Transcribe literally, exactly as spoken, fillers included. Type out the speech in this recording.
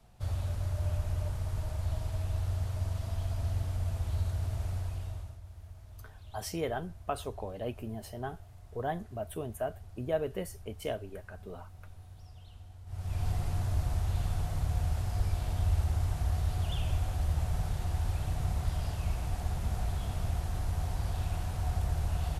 Hasieran pasoko eraikina zena, orain batzuentzat hilabetez etxea bilakatu da.